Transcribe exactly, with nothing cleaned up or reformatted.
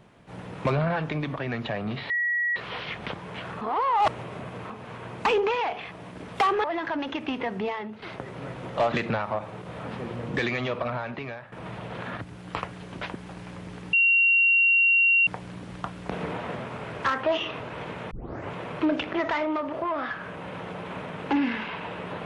Maghahunting din ba kayo ng Chinese? Oh! Ay, hindi! Tama ko lang kami kay Tita Bian. Oh, lit na ako. Galingan niyo pang hunting, ha? Ate, muntik na tayong mabuko, ha?